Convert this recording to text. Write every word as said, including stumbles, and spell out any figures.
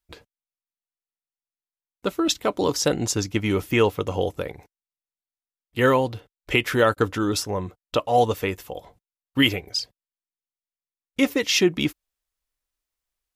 The first couple of sentences give you a feel for the whole thing. Gerald, Patriarch of Jerusalem, to all the faithful. Greetings. If it should be